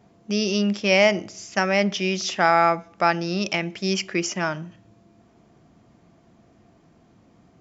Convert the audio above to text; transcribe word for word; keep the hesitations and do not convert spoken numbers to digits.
Lee Yong Kiat Samuel G Sarangapani and P Krishnan